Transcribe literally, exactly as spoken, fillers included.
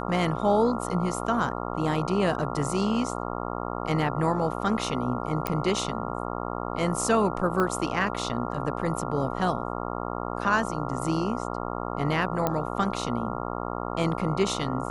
Man holds in his thought the idea of diseased and abnormal functioning and conditions, and so perverts the action of the principle of health, causing diseased and abnormal functioning and conditions